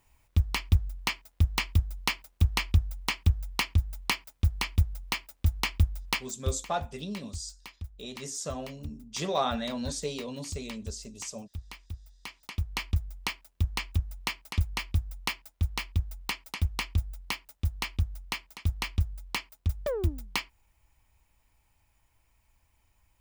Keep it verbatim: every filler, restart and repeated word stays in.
Os meus padrinhos, eles são de lá, né? Eu não sei, eu não sei ainda se eles são...